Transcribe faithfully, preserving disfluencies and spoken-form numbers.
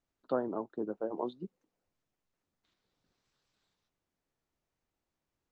تايم او كده، فاهم قصدي؟